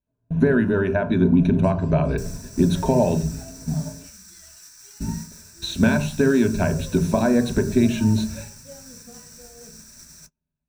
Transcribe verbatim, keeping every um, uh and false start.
Very, very happy that we can talk about it. It's called Smash Stereotypes, Defy Expectations,